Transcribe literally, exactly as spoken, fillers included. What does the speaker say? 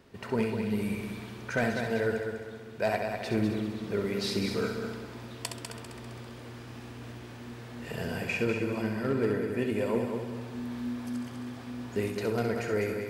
between the transmitter back to the receiver. And I showed you on an earlier video the telemetry